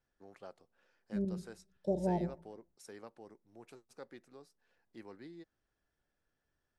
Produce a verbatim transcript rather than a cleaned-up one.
un rato. Mm, Entonces qué se iba raro. por, se iba por muchos capítulos y volvía